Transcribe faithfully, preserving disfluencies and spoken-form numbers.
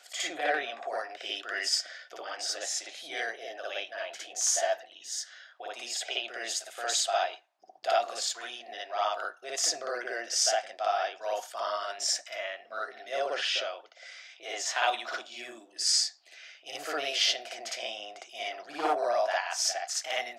two very important papers, the ones listed here in the late nineteen seventies. What these papers, the first by Douglas Breeden and Robert Litzenberger, the second by Rolf Bonds and Merton Miller, showed is how you could use information contained in real-world assets and in